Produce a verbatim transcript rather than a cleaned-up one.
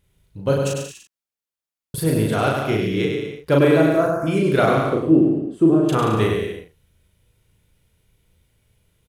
बच्चों से निजात के लिए कमेला का तीन ग्राम कपूर सुबह शाम दें।